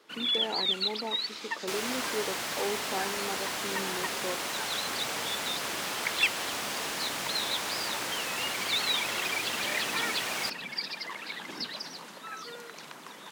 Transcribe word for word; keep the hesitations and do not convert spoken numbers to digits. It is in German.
eBay eine monatliche Kolumne für das Oldtimer-Magazin Motor.